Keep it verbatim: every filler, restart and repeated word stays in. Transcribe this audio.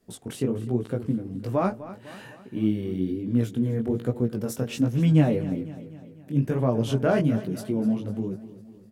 курсировать будет как минимум два, и между ними будет какой-то достаточно вменяемый интервал ожидания, то есть его можно будет